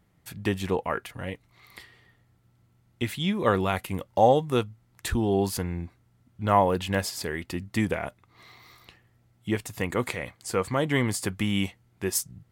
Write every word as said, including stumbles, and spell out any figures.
digital art, right? If you are lacking all the tools and knowledge necessary to do that, you have to think, okay, so if my dream is to be this